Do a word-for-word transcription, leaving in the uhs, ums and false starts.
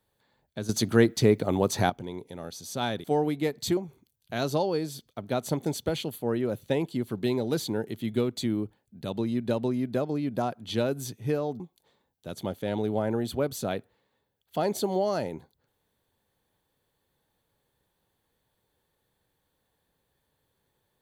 as it's a great take on what's happening in our society. Before we get to, as always, I've got something special for you, a thank you for being a listener. If you go to w w w dot judd's hill, that's my family winery's website, find some wine.